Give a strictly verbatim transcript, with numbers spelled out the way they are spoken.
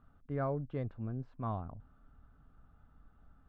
The old gentleman smiled.